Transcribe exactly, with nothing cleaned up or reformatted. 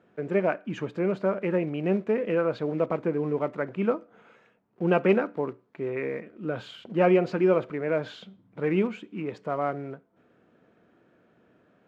entrega y su estreno era inminente, era la segunda parte de Un lugar tranquilo. Una pena porque las, ya habían salido las primeras reviews y estaban